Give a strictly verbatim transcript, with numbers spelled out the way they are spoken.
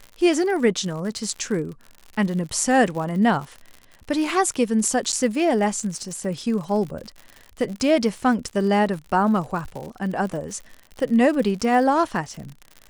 He is an original, it is true, and an absurd one enough, but he has given such severe lessons to Sir Hugh Halbert, that dear defunct the Laird of Balmerwhapple and others, that nobody dare laugh at him,